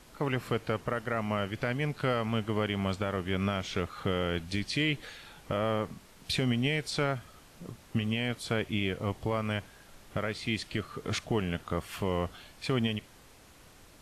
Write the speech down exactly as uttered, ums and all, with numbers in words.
Ковалев, это программа «Витаминка». Мы говорим о здоровье наших детей. Все меняется, меняются и планы российских школьников. Сегодня они